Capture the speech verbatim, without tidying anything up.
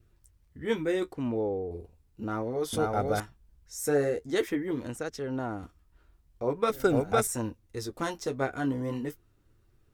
Wim bɛyɛ kum wɔ na wɔ so aba. Sɛ yɛhwɛ wim nsakyere na ɔba fam asen esukwankyɛ ba anwin ne